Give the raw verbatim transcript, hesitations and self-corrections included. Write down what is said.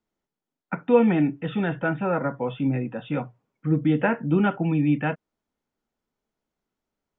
Actualment és una estança de repòs i meditació, propietat d'una comunitat.